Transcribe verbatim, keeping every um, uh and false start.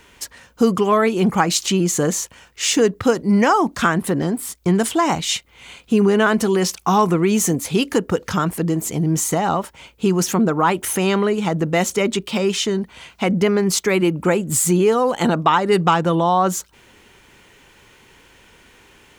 who glory in Christ Jesus should put no confidence in the flesh. He went on to list all the reasons he could put confidence in himself. He was from the right family, had the best education, had demonstrated great zeal, and abided by the laws.